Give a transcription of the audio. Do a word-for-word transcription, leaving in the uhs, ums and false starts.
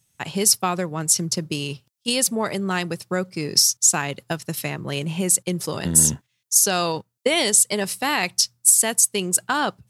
his father wants him to be. He is more in line with Roku's side of the family and his influence. Mm. So this, in effect, sets things up